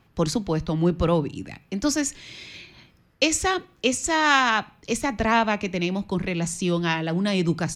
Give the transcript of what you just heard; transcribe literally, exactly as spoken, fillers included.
por supuesto, muy pro vida. Entonces, esa, esa, esa traba que tenemos con relación a la, una educación